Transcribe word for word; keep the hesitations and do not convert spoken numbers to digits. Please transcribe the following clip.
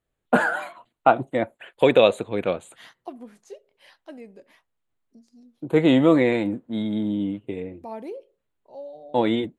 아니야. 거의 다 왔어, 거의 다 왔어. 아, 뭐지? 아니, 근데, 이, 되게 유명해, 이, 이게. 말이? 어, 어, 이